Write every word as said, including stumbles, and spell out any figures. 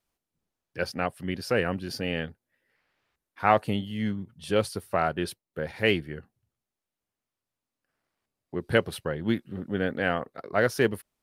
That's not for me to say. I'm just saying, how can you justify this behavior with pepper spray? We, we now, like I said before,